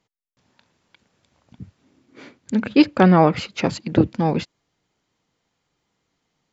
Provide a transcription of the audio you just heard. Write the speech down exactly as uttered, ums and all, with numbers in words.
на каких каналах сейчас идут новости?